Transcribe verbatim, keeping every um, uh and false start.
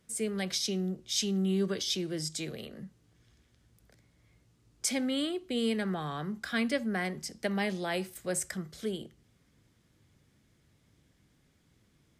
seem like she she knew what she was doing. To me, being a mom kind of meant that my life was complete.